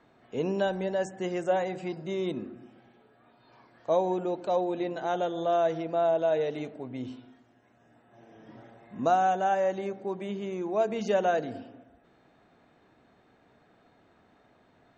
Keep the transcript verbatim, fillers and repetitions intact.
إن من استهزاء في الدين قول قول على الله ما لا يليق به ما لا يليق به وبجلاله